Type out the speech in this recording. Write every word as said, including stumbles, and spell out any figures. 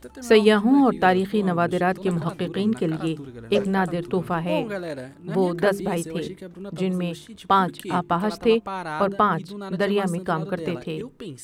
सयाहों और तारीखी नवादिरात के मुहक्किकीन के लिए एक नादिर तोहफा है। वो दस भाई थे, जिनमें पाँच आपाहज थे और पाँच दरिया में काम करते थे।